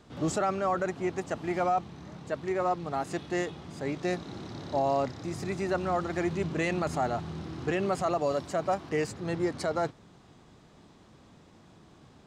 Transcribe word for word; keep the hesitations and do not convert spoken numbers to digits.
दूसरा हमने ऑर्डर किए थे चपली कबाब। चपली कबाब मुनासिब थे, सही थे। और तीसरी चीज़ हमने ऑर्डर करी थी ब्रेन मसाला। ब्रेन मसाला बहुत अच्छा था, टेस्ट में भी अच्छा था।